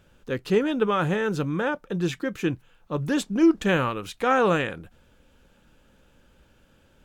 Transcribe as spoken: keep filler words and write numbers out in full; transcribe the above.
there came into my hands a map and description of this new town of Skyland.